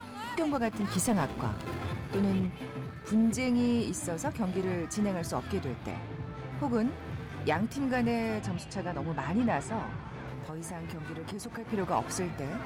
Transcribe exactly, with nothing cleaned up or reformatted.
과 같은 기상 악화 또는 분쟁이 있어서 경기를 진행할 수 없게 될 때, 혹은 양팀 간의 점수차가 너무 많이 나서 더 이상 경기를 계속할 필요가 없을 때